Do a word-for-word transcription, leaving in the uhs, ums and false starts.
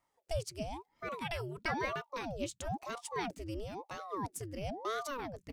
ಇತ್ತೀಚೆಗೆ ಹೊರಗಡೆ ಊಟ ಮಾಡಕ್ ನಾನು ಎಷ್ಟೊಂದು ಖರ್ಚು ಮಾಡ್ತಿದ್ದೀನಿ ಅಂತ ಯೋಚಿಸಿದ್ರೆ ಬೇಜಾರಾಗುತ್ತೆ.